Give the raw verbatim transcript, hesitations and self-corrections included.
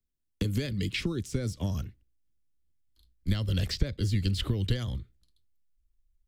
and then make sure it says on. Now the next step is you can scroll down